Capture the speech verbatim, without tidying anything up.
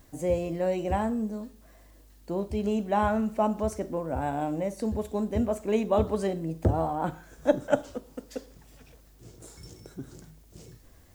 Se l'hai grande, tutti i blanchi fanno pas che plorare, nessuno può contento perché lei va al metà.